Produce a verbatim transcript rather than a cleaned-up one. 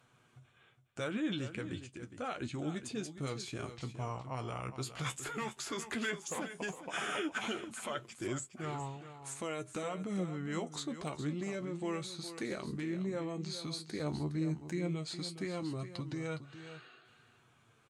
Där är det lika viktigt. Där, yogitis behövs egentligen på alla arbetsplatser också, skulle jag säga. Faktiskt. Ja. För att där behöver vi också ta, vi lever våra system. Vi är levande system och vi är en del av systemet. Och det,